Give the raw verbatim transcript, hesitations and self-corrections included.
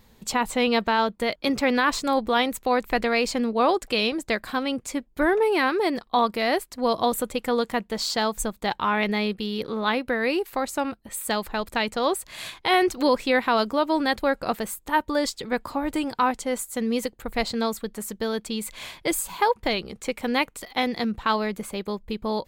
Chatting about the International Blind Sport Federation World Games. They're coming to Birmingham in August. We'll also take a look at the shelves of the R N A B library for some self-help titles. And we'll hear how a global network of established recording artists and music professionals with disabilities is helping to connect and empower disabled people